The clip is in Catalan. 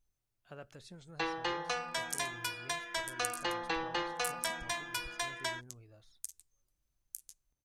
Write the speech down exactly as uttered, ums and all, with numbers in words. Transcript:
Adaptacions necessàries que creguin moments per realitzar les proves clàssiques de persones disminuïdes.